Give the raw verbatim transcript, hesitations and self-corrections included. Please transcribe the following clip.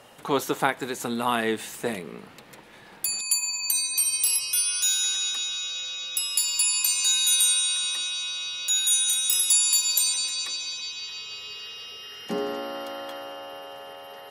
Of course, the fact that it's a live thing.